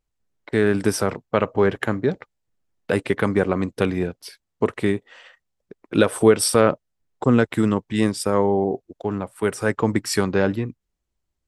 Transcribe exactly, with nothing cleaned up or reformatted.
que el desarrollo, para poder cambiar, hay que cambiar la mentalidad, porque la fuerza con la que uno piensa o, o con la fuerza de convicción de alguien